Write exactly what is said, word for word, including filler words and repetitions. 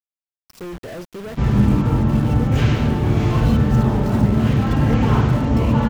served as director.